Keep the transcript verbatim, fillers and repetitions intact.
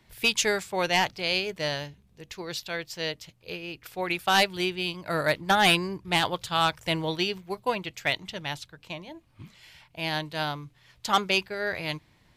feature for that day. The the tour starts at eight forty-five, leaving, or at nine, Matt will talk, then we'll leave. We're going to Trenton to Massacre Canyon. And um, Tom Baker and